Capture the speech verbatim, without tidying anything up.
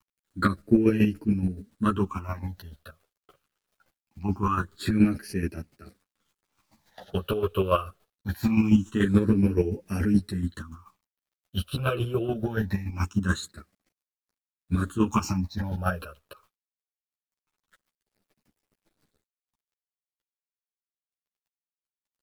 学校へ行くのを窓から見ていた。僕は中学生だった。弟はうつむいてのろのろ歩いていたが、いきなり大声で泣き出した。松岡さん家の前だった。